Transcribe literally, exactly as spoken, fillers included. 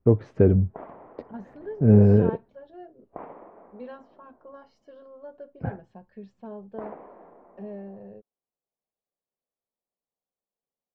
Çok isterim. Aslında Ee, şartları biraz farklılaştırılabilir. Mesela kırsalda e,